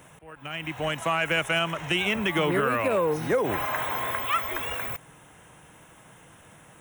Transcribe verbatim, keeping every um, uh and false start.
ninety point five F M, the Indigo Girls. Here we go. Yo.